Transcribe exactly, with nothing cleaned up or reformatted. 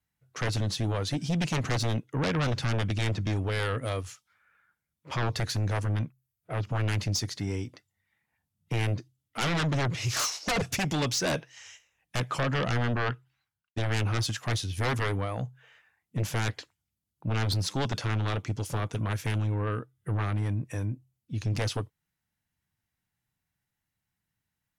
presidency was. He, he became president right around the time I began to be aware of politics and government. I was born in nineteen sixty-eight. And I remember there being a lot of people upset at Carter. I remember the Iran hostage crisis very, very well. In fact, when I was in school at the time, a lot of people thought that my family were Iranian, and you can guess what